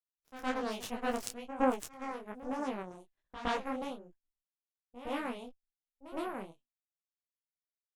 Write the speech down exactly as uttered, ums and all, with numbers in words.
Suddenly she heard a sweet voice calling her familiarly by her name. Mary! Mary!